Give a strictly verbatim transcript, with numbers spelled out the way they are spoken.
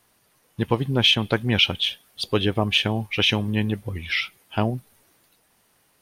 Nie powinnaś się tak mieszać. Spodziewam się, że się mnie nie boisz, he?